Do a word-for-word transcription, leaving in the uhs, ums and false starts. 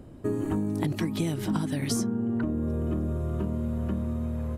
and forgive others.